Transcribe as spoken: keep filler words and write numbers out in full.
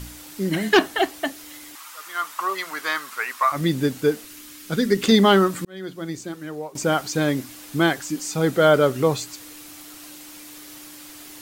Mm-hmm. I mean, I'm green with envy, but I mean, the, the I think the key moment for me was when he sent me a WhatsApp saying, "Max, it's so bad I've lost